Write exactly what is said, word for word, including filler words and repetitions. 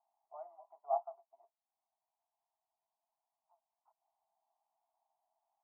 وين ممكن تبقى احسن بكتير.